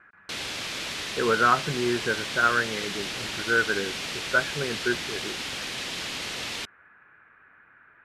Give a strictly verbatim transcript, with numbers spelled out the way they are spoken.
It was often used as a souring agent and preservative, especially in fruit smoothies.